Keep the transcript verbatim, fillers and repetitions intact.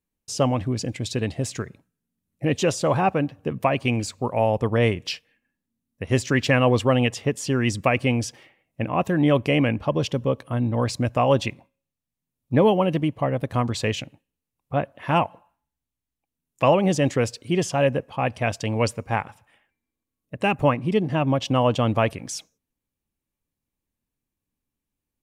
someone who was interested in history. And it just so happened that Vikings were all the rage. The History Channel was running its hit series Vikings, and author Neil Gaiman published a book on Norse mythology. Noah wanted to be part of the conversation. But how? Following his interest, he decided that podcasting was the path. At that point, he didn't have much knowledge on Vikings.